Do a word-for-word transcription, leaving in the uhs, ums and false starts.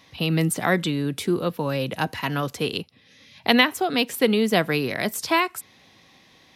payments are due to avoid a penalty. And that's what makes the news every year. It's tax